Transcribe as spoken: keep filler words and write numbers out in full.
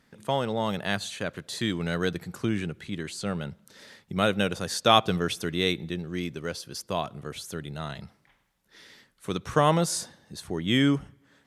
Following along in Acts chapter two, when I read the conclusion of Peter's sermon, you might have noticed I stopped in verse thirty-eight and didn't read the rest of his thought in verse thirty-nine. For the promise is for you